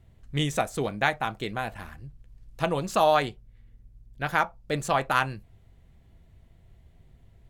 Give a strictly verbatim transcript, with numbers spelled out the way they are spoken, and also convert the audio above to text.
มีสัดส่วนได้ตามเกณฑ์มาตรฐานถนนซอยนะครับเป็นซอยตัน